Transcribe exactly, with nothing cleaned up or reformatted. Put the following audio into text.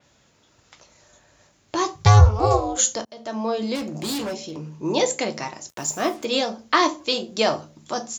Потому что это мой любимый фильм. Несколько раз посмотрел, офигел. Вот